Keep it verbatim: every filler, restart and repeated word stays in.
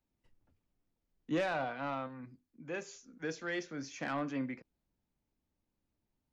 Yeah, um, this this race was challenging because